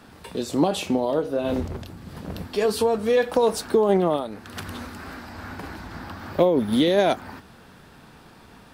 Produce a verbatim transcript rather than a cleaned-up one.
is much more than guess what vehicle it's going on. Oh yeah.